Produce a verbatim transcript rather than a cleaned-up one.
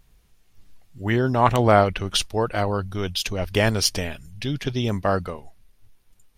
We're not allowed to export our goods to Afghanistan due to the embargo.